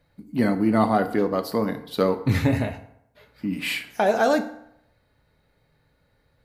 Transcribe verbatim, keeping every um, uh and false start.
you know, we know how I feel about slow hands. So, yeesh. I, I like